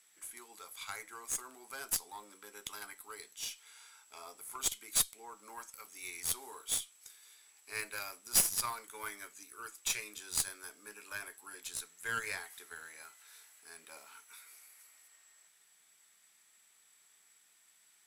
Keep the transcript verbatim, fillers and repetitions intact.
field of hydrothermal vents along the mid-Atlantic ridge, uh, the first to be explored north of the Azores. And uh, this is ongoing of the earth changes, and that mid-Atlantic ridge is a very active area. And uh,